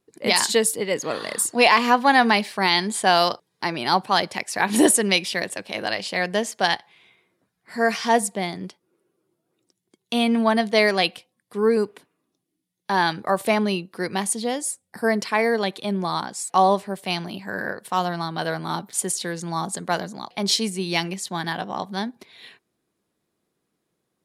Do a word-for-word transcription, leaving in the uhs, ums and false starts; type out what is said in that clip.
it's yeah. just, it is what it is. Wait, I have one of my friends. So, I mean, I'll probably text her after this and make sure it's okay that I shared this. But her husband, in one of their like group um, or family group messages, her entire like in-laws, all of her family, her father-in-law, mother-in-law, sisters-in-laws, and brothers-in-law, and she's the youngest one out of all of them.